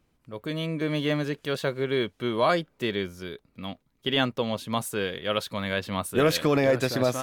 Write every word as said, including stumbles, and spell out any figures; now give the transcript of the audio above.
ろくにん組ゲーム実況者グループワイテルズのキリアンと申します。よろしくお願いします。よろしくお願いいたします。